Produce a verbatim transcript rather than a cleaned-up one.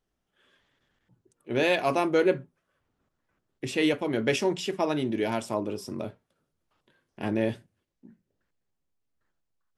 Ve adam böyle şey yapamıyor. beş on kişi falan indiriyor her saldırısında. Yani